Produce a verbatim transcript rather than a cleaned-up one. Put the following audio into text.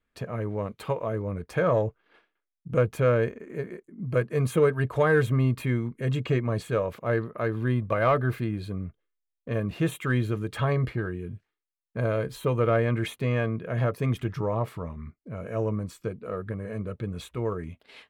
t- I want to, I want to tell. But uh, it, but and so it requires me to educate myself. I I read biographies and and histories of the time period, uh, so that I understand. I have things to draw from, uh, elements that are going to end up in the story.